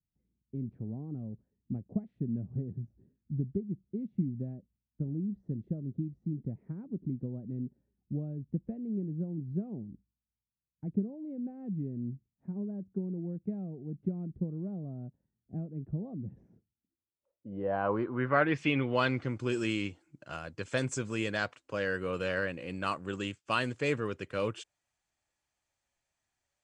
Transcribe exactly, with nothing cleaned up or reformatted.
in Toronto. My question, though, is the biggest issue that the Leafs and Sheldon Keefe seemed to have with Mikko Lehtonen was defending in his own zone. I can only imagine how that's going to work out with John Tortorella out in Columbus. Yeah, we, we've already seen one completely uh, defensively inept player go there and, and not really find the favor with the coach.